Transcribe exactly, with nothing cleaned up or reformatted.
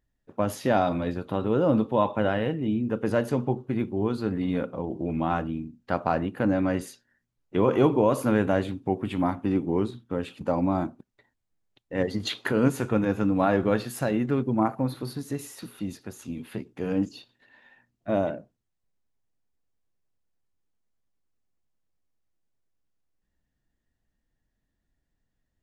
passear, mas eu tô adorando, pô, a praia é linda, apesar de ser um pouco perigoso ali o, o mar em Taparica, né? Mas eu, eu gosto, na verdade, um pouco de mar perigoso, eu acho que dá uma. É, a gente cansa quando entra no mar, eu gosto de sair do, do mar como se fosse um exercício físico, assim, ofegante. Ah,